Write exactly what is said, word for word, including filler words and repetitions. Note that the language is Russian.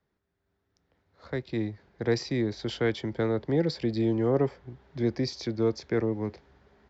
хоккей россия сша чемпионат мира среди юниоров две тысячи двадцать первый год